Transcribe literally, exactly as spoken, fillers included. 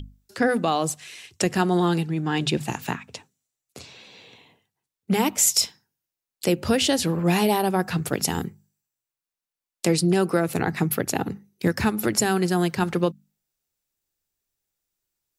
curveballs to come along and remind you of that fact. Next, they push us right out of our comfort zone. There's no growth in our comfort zone. Your comfort zone is only comfortable